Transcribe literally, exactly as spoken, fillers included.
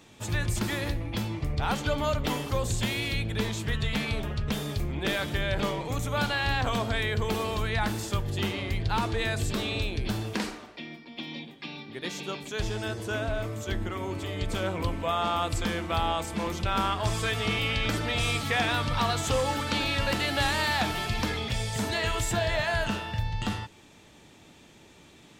Vždycky až do morku kosí, když vidí nějakého uřvaného hejhulu, jak soptí a běsní. Když to přeženete, překroutíte, hlupáci vás možná ocení smíchem, ale soudní lidi ne, směju se jen.